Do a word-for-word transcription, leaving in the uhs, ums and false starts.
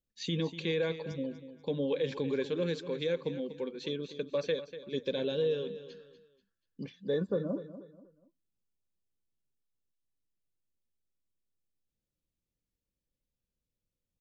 sino que era como, como el Congreso los escogía, como por decir, usted va a ser literal a dedo. Ush, denso, ¿no?